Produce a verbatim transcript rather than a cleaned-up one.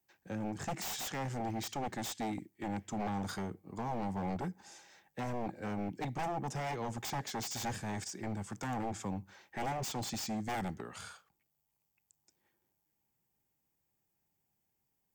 Een Grieks schrijvende historicus die in het toenmalige Rome woonde. En um, ik breng wat hij over Xerxes te zeggen heeft in de vertaling van Hélène Sancici Werdenburg.